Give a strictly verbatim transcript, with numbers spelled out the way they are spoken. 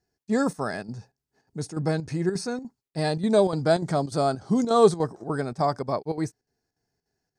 dear friend, Mister Ben Peterson. And you know when Ben comes on, who knows what we're going to talk about. What we